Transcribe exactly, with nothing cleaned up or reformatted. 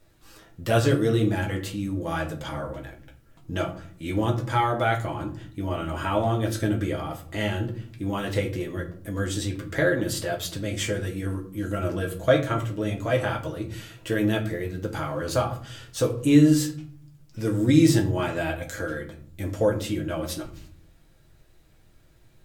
Does it really matter to you why the power went out? No. You want the power back on, you want to know how long it's going to be off, and you want to take the emer- emergency preparedness steps to make sure that you're you're going to live quite comfortably and quite happily during that period that the power is off. So is the reason why that occurred important to you? No, it's not.